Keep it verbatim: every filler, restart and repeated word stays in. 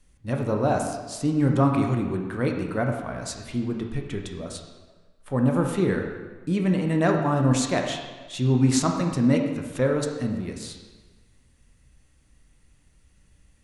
Nevertheless, Señor Don Quixote would greatly gratify us if he would depict her to us. For never fear, even in an outline or sketch, she will be something to make the fairest envious.